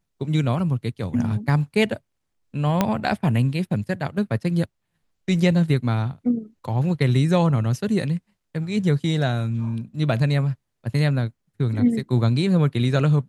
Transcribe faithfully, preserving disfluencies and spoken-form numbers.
cũng như nó là một cái kiểu là Ừm. cam kết á, nó đã phản ánh cái phẩm chất đạo đức và trách nhiệm. Tuy nhiên là việc mà Ừm. có một cái lý do nào nó xuất hiện ấy, em nghĩ nhiều khi là như bản thân em, bản thân em là thường là sẽ Ừm. cố gắng nghĩ ra một cái lý do nó hợp